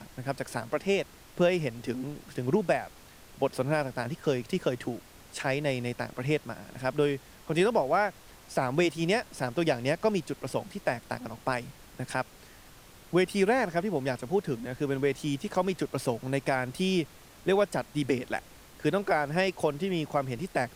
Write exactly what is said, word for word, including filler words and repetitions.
นะครับจากสามประเทศเพื่อให้เห็นถึงถึงรูปแบบบทสนทนาต่างๆที่เคยที่เคยถูกใช้ในในต่างประเทศมานะครับโดยความจริงต้องบอกว่าสามเวทีเนี้ยสามตัวอย่างเนี้ยก็มีจุดประสงค์ที่แตกต่างกันออกไปนะครับเวทีแรกนะครับที่ผมอยากจะพูดถึงนะคือเป็นเวทีที่เขามีจุดประสงค์ในการที่เรียกว่าจัดดีเบตแหละคือต้องการให้คนที่มีความเห็นที่แตก